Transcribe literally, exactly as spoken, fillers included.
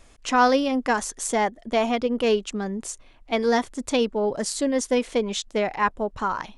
Charlie and Gus said they had engagements and left the table as soon as they finished their apple pie.